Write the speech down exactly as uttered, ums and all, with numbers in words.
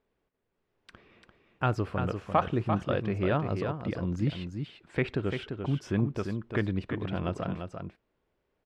Also von also der von fachlichen, der fachlichen Seite her, Seite also ob die also an, sich, an sich fechterisch, fechterisch gut sind, das könnt ihr nicht beurteilen als Anfänger.